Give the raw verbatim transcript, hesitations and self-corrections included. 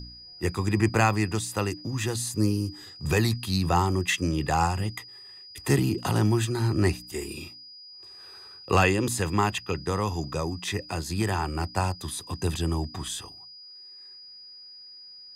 jako kdyby právě dostali úžasný, veliký vánoční dárek, který ale možná nechtějí. Liam se vmáčkl do rohu gauče a zírá na tátu s otevřenou pusou.